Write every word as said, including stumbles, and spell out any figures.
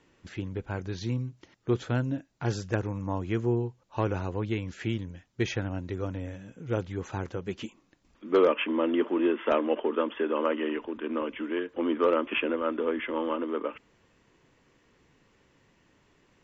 فیلم بپردازیم، لطفاً از درون مایه و حال و هوای این فیلم به شنوندگان رادیو فردا بگین. ببخشید من یه خورده سرما خوردم، صدام اگه یه خورده ناجوره، امیدوارم که شنونده های شما منو ببخشید.